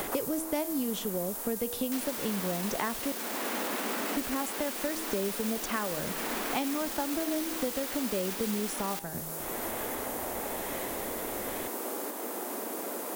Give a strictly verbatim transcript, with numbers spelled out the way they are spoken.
It was then usual for the kings of England after to pass their first days in the Tower, and Northumberland thither conveyed the new sovereign.